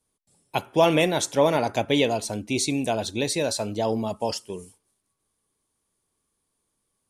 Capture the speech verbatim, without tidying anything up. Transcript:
Actualment es troben a la capella del Santíssim de l'església de Sant Jaume Apòstol.